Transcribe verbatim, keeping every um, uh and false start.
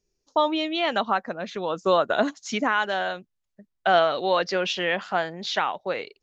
方便面的话，可能是我做的，其他的，呃，我就是很少会